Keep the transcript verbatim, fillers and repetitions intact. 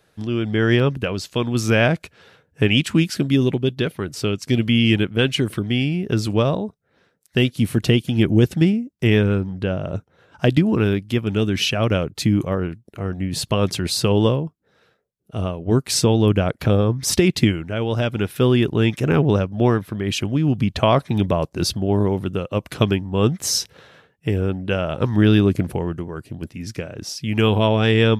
Lou and Miriam. That was fun with Zach. And each week's going to be a little bit different. So it's going to be an adventure for me as well. Thank you for taking it with me. And uh, I do want to give another shout out to our, our new sponsor, Solo, uh, work solo dot com. Stay tuned. I will have an affiliate link and I will have more information. We will be talking about this more over the upcoming months. And uh, I'm really looking forward to working with these guys. You know how I am.